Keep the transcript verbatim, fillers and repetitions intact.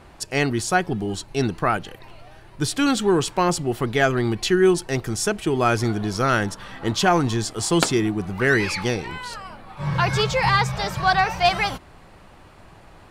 and recyclables in the project. The students were responsible for gathering materials and conceptualizing the designs and challenges associated with the various games. Our teacher asked us what our favorite